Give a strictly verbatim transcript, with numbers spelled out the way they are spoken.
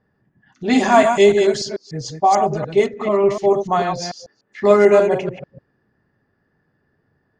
Lehigh Acres is part of the Cape Coral-Fort Myers, Florida metroplex.